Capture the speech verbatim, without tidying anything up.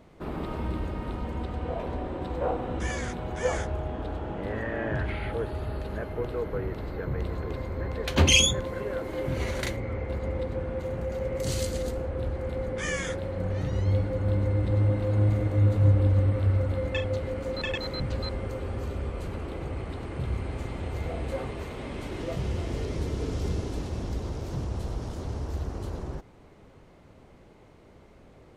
Ні, щось не подобається мені тут. Не порядку.